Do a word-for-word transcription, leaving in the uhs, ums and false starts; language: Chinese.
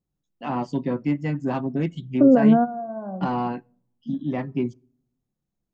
啊手表店这样子，他们都会停留在不能啊。啊两点